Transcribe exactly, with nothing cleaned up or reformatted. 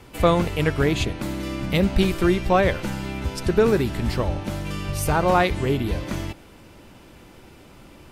phone integration, M P three player, stability control, satellite radio.